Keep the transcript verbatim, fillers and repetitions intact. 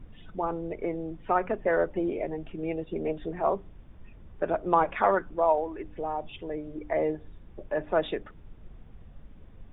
one in psychotherapy and in community mental health. But my current role is largely as associate